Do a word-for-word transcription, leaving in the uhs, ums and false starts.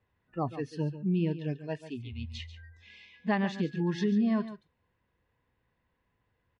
profesor Miodrag Vasiljević. Današnje druženje od